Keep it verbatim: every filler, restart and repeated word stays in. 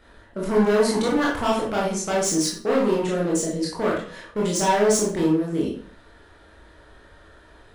of whom those who did not profit by his vices or the enjoyments of his court were desirous of being relieved.